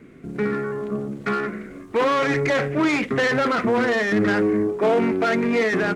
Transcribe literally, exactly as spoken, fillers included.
Porque fuiste la más buena compañera